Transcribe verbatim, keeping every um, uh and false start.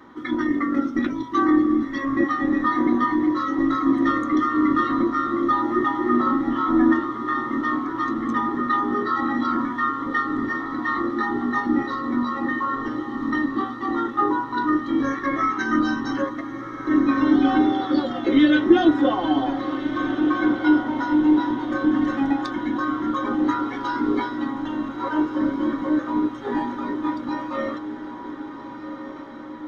Y el aplauso.